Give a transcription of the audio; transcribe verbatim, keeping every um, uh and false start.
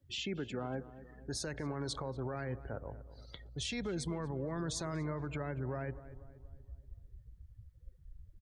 Sheba drive. The second one is called the riot pedal. The Sheba is more of a warmer sounding overdrive. The riot